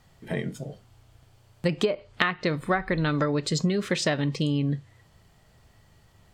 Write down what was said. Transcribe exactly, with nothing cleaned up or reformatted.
painful. The Git active record number, which is new for seventeen,